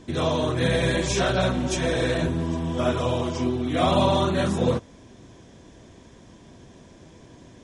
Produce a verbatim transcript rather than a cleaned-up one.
دانشدم چه بلاجویان خود